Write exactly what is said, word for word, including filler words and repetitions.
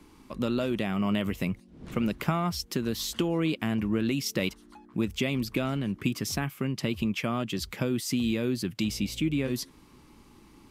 the lowdown on everything, from the cast to the story and release date, with James Gunn and Peter Safran taking charge as co-C E Os of D C Studios.